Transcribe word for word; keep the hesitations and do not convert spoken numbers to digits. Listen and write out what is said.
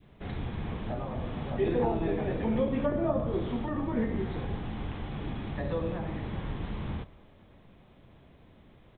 सुंदर तिकडनं super duper hit picture त्याच्यावर